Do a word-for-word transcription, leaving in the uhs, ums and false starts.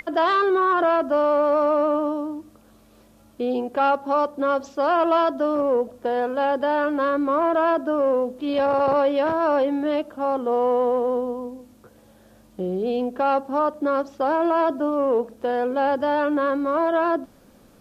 del maradok, inkább hat nap szaladok, tőled el nem maradok, jaj, jaj, meghalok. Inkább hat nap szaladok, tőled el nem maradok,